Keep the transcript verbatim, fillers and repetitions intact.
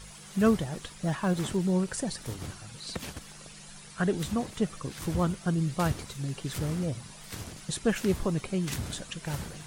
No doubt their houses were more accessible than ours, and it was not difficult for one uninvited to make his way in, especially upon occasion of such a gathering.